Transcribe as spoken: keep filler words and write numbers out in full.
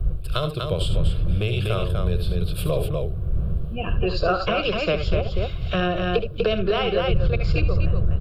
aan te passen, meegaan met, met de flow. Ja, dus als hij het zegt, uh, ik ben blij dat ik flexibel ben.